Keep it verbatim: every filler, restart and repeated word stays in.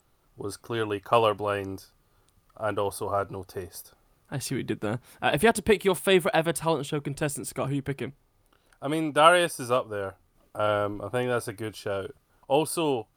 was clearly colourblind and also had no taste. I see what you did there. Uh, if you had to pick your favourite ever talent show contestant, Scott, who are you picking? I mean, Darius is up there. Um, I think that's a good shout. Also,